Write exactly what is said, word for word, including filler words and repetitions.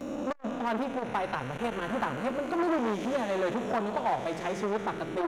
ตอนที่กูไปต่างประเทศมาที่ต่างประเทศมันก็ไม่ได้มีที่อะไรเลยทุกคนก็ออกไปใช้ชีวิตปกติ